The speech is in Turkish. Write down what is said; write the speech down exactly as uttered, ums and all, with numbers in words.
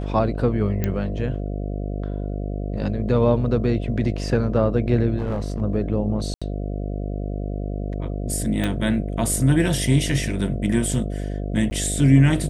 harika bir oyuncu bence. Yani devamı da belki bir iki sene daha da gelebilir aslında, belli olmaz. Haklısın ya. Ben aslında biraz şeyi şaşırdım. Biliyorsun Manchester United